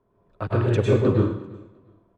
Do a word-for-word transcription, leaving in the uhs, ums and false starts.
అతనికి చెప్పొద్దు.